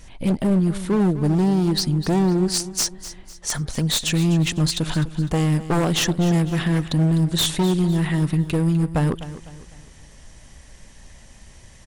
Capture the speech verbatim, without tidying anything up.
In Only a Fool with leaves and ghosts, something strange must have happened there, or I should never have the nervous feeling I have in going about